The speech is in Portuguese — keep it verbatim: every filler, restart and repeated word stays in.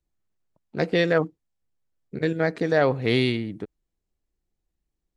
Não é que ele é, o- ele não é que ele é o rei do...